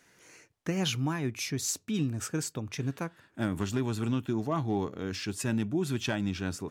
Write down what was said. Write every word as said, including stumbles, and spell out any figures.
теж мають щось спільне з Христом, чи не так? Важливо звернути увагу, що це не був звичайний жезл,